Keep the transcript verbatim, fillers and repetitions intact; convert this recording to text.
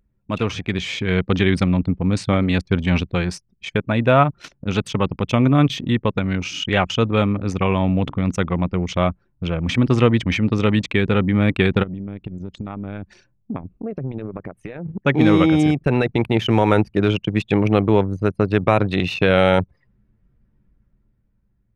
Mateusz się kiedyś podzielił ze mną tym pomysłem i ja stwierdziłem, że to jest świetna idea, że trzeba to pociągnąć i potem już ja wszedłem z rolą młotkującego Mateusza, że musimy to zrobić, musimy to zrobić, kiedy to robimy, kiedy to robimy, kiedy zaczynamy. No, no i tak minęły wakacje. Tak minęły I wakacje. I ten najpiękniejszy moment, kiedy rzeczywiście można było w zasadzie bardziej się